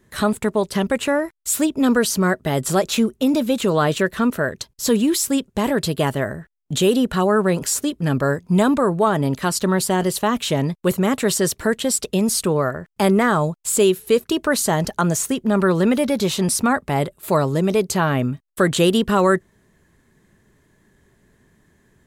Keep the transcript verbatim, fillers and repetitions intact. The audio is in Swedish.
Comfortable temperature? Sleep Number smart beds let you individualize your comfort so you sleep better together. J D Power ranks Sleep Number number one in customer satisfaction with mattresses purchased in-store. And now, save fifty percent on the Sleep Number limited edition smart bed for a limited time. For J D Power